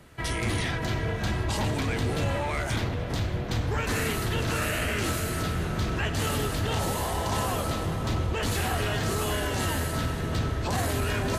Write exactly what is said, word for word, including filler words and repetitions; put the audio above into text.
Holy war! Release the beast! And lose the war! Let's have it through! Holy war!